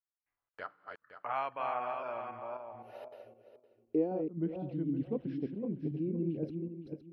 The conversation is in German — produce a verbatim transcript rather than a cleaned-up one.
Ja, ja. Aber ähm, er möchte die in die Flotte stecken und wir gehen nämlich als